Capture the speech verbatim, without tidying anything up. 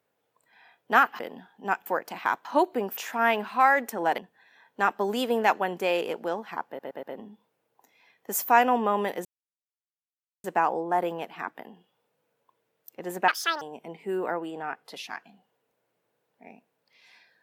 Not happen, not for it to happen. Hoping, trying hard to let it, not believing that one day it will happen. This final moment is about letting it happen. It is about shining, and who are we not to shine? Right?